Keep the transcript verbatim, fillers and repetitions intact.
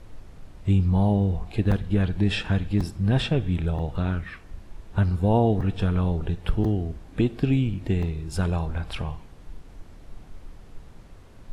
ای ماه که در گردش هرگز نشوی لاغر، انوار جلال تو بدریده ضلالت را.